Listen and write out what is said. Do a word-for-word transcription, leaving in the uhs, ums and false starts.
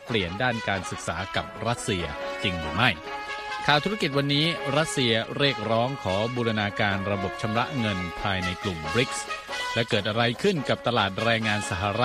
เปลี่ยนด้านการศึกษากับรัสเซียจริงหรือไม่ข่าวธุรกิจวันนี้รัสเซียเรียกร้องขอบูรณาการระบบชำระเงินภายในกลุ่ม บริกส์ และเกิดอะไรขึ้นกับตลาดแรงงานสหรัฐ